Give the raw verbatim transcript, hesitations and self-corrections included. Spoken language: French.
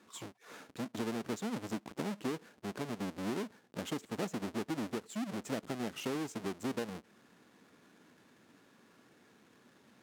vertus. Puis j'avais l'impression, en vous écoutant, que dans le cas de D B A, la chose qu'il faut faire, c'est développer les vertus. Mais tu sais, la première chose, c'est de dire, ben,